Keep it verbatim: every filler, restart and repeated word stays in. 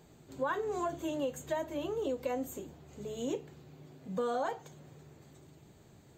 One more thing, extra thing you can see. Leaf, bird,